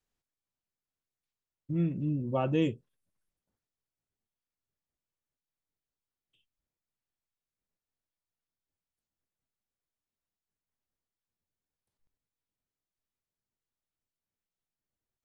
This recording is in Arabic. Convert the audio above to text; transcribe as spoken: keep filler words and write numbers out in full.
امم أمم، وبعدين.